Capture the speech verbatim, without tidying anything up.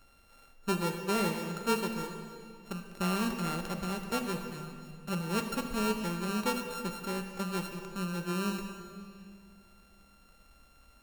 He was very inquisitive, and found out about everything, and would propose the youngest sisters of his